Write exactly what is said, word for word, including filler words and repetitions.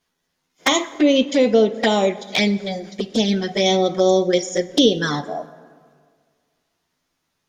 Factory turbocharged engines became available with the B model.